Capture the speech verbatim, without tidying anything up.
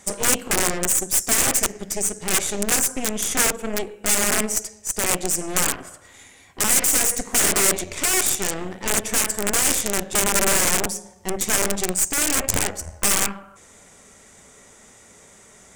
equal and substantive participation must be ensured from the earliest stages in life. And access to quality education and the transformation of gender norms and challenging stereotypes are